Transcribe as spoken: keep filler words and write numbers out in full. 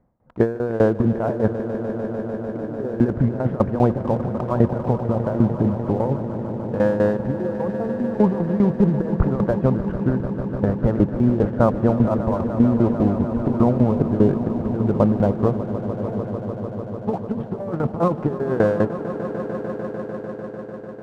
que euh, Gunther, le, le plus grand champion intercontinental de l'histoire. Euh, puis, aujourd'hui, aussi une belle présentation de tous ceux euh, qui avaient été champions dans le passé au long de, de Monday Night Raw. Pour tout ça, je pense que euh,